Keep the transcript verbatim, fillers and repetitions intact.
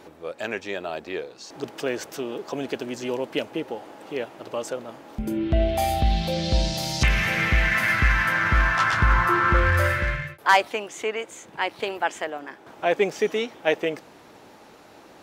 of energy and ideas. Good place to communicate with European people here at Barcelona. I think cities, I think Barcelona. I think city, I think